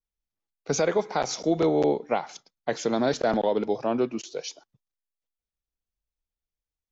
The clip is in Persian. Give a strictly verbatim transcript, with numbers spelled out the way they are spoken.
پسره گفت پس خوبه و رفت. عکس‌العملش در مقابل بحران رو دوست داشتم.